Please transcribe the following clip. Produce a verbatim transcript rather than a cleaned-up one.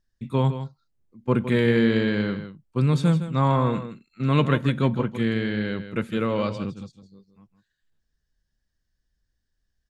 porque, pues no sé, no, no lo practico porque prefiero hacer otras cosas, ¿no?